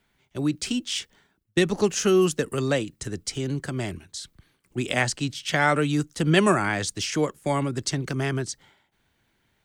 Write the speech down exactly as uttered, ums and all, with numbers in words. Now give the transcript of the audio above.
and we teach biblical truths that relate to the Ten Commandments. We ask each child or youth to memorize the short form of the Ten Commandments